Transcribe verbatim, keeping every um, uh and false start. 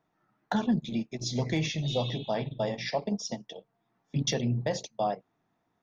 Currently its location is occupied by a shopping centre featuring Best Buy.